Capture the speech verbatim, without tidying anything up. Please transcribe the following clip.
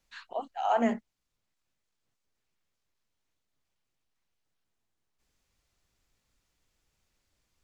hỗ trợ nè.